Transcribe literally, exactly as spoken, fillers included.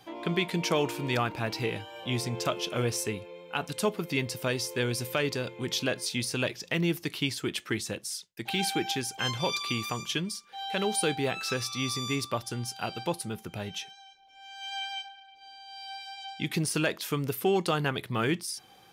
can be controlled from the iPad here using Touch O S C. At the top of the interface there is a fader which lets you select any of the key switch presets. The key switches and hotkey functions can also be accessed using these buttons at the bottom of the page. You can select from the four dynamic modes,